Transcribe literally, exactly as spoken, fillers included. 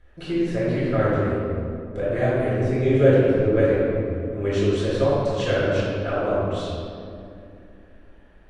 Thank you, thank you kindly. But now everything is ready for the wedding, and we shall set off to church at once.